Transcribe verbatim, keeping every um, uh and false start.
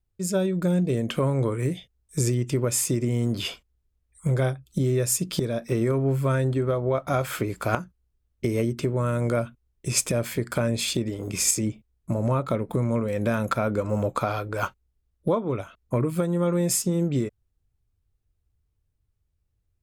Za Uganda entongole ziyitibwa siringi nga ye yasikira ey'obuvanjuba bwa Africa eyayitibwanga East African Shillings mu mwaka lukumi mu lwenda nkaaga mu mukaaga. Wabula oluvannyuma lw'ensimbi